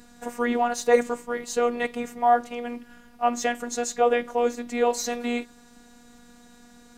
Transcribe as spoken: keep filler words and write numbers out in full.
For free, you want to stay for free. So Nikki from our team in um, San Francisco, they closed the deal. Cindy.